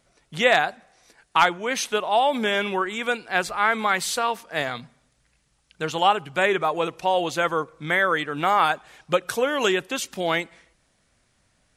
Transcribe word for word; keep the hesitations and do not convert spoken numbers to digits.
Yet, I wish that all men were even as I myself am. There's a lot of debate about whether Paul was ever married or not, but clearly at this point,